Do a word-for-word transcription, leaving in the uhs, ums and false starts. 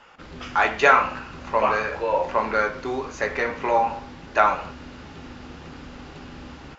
I jumped from the from the two second floor down.